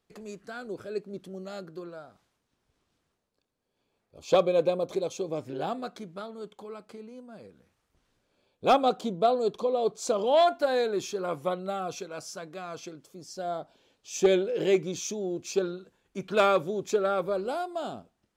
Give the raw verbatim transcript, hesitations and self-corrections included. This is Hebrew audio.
מאיתנו, חלק מתמונה גדולה. עכשיו בן אדם מתחיל לחשוב, אז למה קיבלנו את כל הכלים האלה? למה קיבלנו את כל האוצרות האלה של הבנה, של השגה, של תפיסה, של רגישות, של התלהבות, של אהבה? למה?